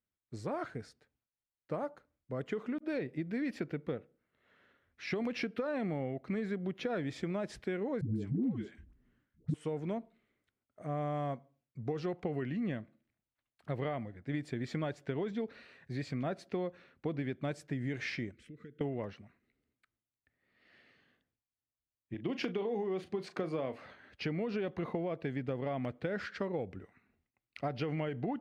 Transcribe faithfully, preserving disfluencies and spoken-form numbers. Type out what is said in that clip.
захист, так, багатьох людей. І дивіться тепер, що ми читаємо у книзі «Буття», вісімнадцятий розділ, друзі, стосовно а, Божого повеління Авраамові. Дивіться, вісімнадцятий розділ з вісімнадцятого по дев'ятнадцятий вірші. Слухайте уважно. «Ідучи дорогою, Господь сказав, чи можу я приховати від Авраама те, що роблю? Адже в майбутньому